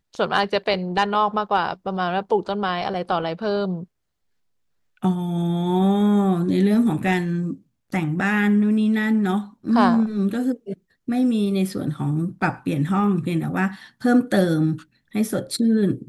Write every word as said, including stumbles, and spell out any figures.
ส่วนมากจะเป็นด้านนอกมากกว่าประมาณว่าปลูกต้นไม้อะไรต่ออะไรเพิ่มอ๋อในเรื่องของการแต่งบ้านนู่นนี่นั่นเนาะอืค่ะมก็คือไม่มีในส่วนของปรับเปลี่ยนห้องเพียงแต่ว่าเพิ่มเติมให้สดชื่น